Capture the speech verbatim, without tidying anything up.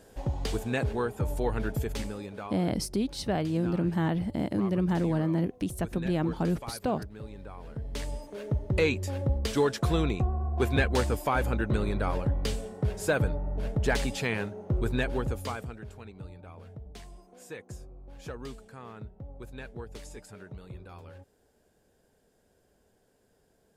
With net worth of four hundred fifty million dollars. Styrt Sverige under de här eh, under de här åren när vissa problem har uppstått. eight. George Clooney with net worth of five hundred million dollars. seven. Jackie Chan with net worth of five hundred twenty million dollars. six. Shah Rukh Khan with net worth of six hundred million dollars.